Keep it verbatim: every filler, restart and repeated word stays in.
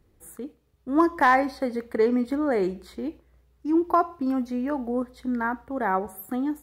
uma caixa de creme de leite e um copinho de iogurte natural sem açúcar.